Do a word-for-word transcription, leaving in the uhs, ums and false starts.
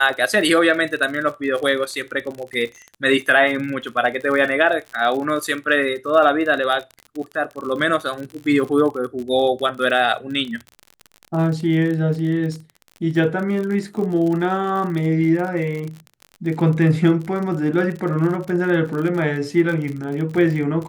que hacer. Y obviamente también los videojuegos siempre como que me distraen mucho. ¿Para qué te voy a negar? A uno siempre, toda la vida le va a gustar por lo menos a un videojuego que jugó cuando era un niño. Así es, así es. Y ya también, Luis, como una medida de, de contención, podemos decirlo así, para uno no pensar en el problema, es ir al gimnasio, pues si uno